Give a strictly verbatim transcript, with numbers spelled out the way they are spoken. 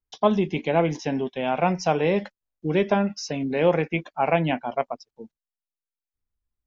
Aspalditik erabiltzen dute arrantzaleek uretan zein lehorretik arrainak harrapatzeko.